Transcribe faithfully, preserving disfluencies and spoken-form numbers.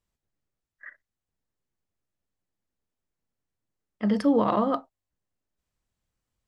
A little what?